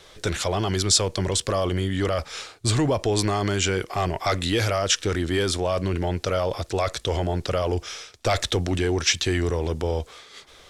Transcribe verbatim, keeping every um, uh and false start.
Ten chalan, a my sme sa o tom rozprávali, my Jura zhruba poznáme, že áno, ak je hráč, ktorý vie zvládnuť Montreal a tlak toho Montrealu, tak to bude určite Juro, lebo